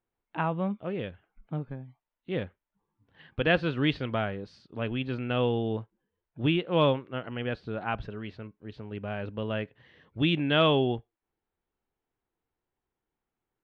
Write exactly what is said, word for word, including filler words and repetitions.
album? Oh yeah. Okay. Yeah, but that's just recent bias. Like we just know we well maybe that's the opposite of recent recently bias, but like we know